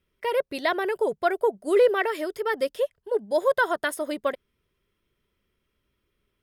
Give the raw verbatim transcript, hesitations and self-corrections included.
ବେକାରେ ପିଲାମାନଙ୍କ ଉପରକୁ ଗୁଳିମାଡ଼ ହେଉଥିବା ଦେଖି ମୁଁ ବହୁତ ହତାଶ ହୋଇପଡ଼େ।